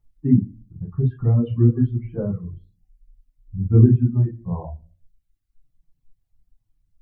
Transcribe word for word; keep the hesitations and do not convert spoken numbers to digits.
deep in the crisscross rivers of shadows, in the village of nightfall.